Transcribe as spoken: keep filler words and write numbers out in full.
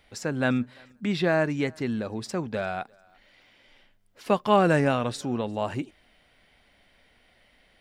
وسلم بجارية له سوداء، فقال: يا رسول الله،